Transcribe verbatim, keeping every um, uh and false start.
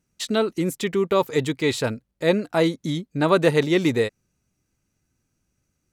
National institute of education, N I E ನವದೆಹಲಿಯಲ್ಲಿದೆ.